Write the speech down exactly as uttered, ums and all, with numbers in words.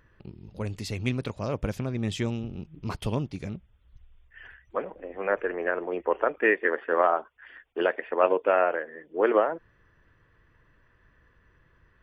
cuarenta y seis mil metros cuadrados, parece una dimensión mastodóntica, ¿no? Bueno, es una terminal muy importante que se va de la que se va a dotar Huelva.